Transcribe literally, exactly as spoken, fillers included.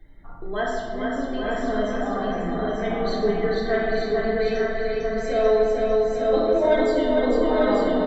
less less less less so so so look forward to